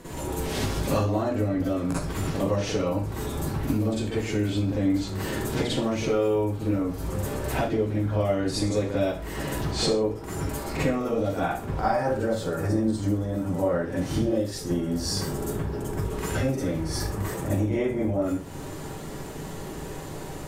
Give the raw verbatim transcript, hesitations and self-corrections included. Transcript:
a line drawing done of our show, and a bunch of pictures and things, things from our show, you know, happy opening cards, things like that. So, can't really live without that. I had a dresser. His name is Julian Havard, and he makes these paintings, and he gave me one